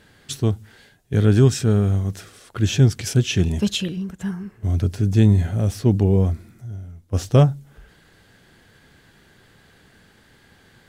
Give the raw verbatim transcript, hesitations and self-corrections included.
Что я родился вот в крещенский сочельник. Сочельник, да. Вот это день особого поста.